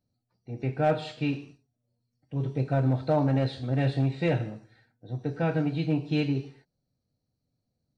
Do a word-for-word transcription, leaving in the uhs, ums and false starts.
Tem pecados que, todo pecado mortal merece, merece o inferno, mas um pecado à medida em que ele